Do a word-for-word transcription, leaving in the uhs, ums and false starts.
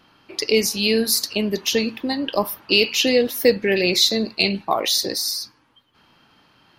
It is used in the treatment of atrial fibrillation in horses.